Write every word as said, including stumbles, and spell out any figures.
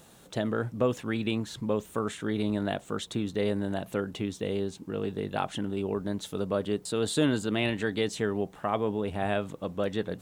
September. Both readings, both first reading and that first Tuesday, and then that third Tuesday is really the adoption of the ordinance for the budget. So as soon as the manager gets here, we'll probably have a budget